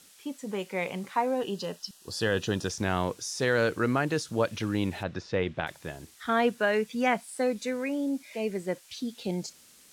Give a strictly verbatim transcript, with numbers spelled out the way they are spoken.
pizza baker in Cairo, Egypt. Well, Sarah joins us now. Sarah, remind us what Jareen had to say back then. Hi, both. Yes, so Jareen gave us a peek into